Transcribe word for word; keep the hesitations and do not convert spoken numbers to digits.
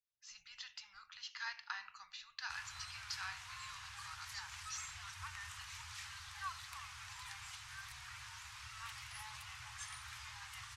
Sie bietet die Möglichkeit, einen Computer als digitalen Videorekorder zu nutzen.